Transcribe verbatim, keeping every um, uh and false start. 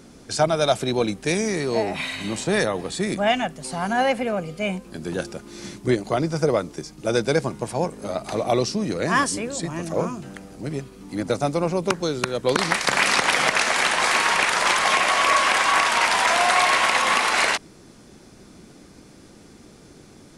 ¿Artesana de la frivolité o eh, no sé, algo así? Bueno, artesana de frivolité. Entonces ya está. Muy bien, Juanita Cervantes, la del teléfono, por favor, a, a, a lo suyo, ¿eh? Ah, sí, sí, bueno. Por favor. Muy bien. Y mientras tanto nosotros, pues, aplaudimos.